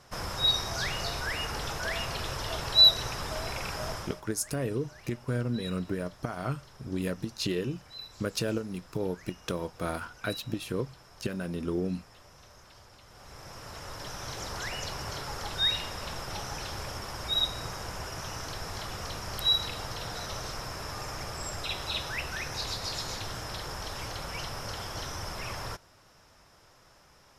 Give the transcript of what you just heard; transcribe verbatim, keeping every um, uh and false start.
Lukristayo gikwero nino dwe apar wi abicel macalo ni po pi to pa Archbishop Janani Luum.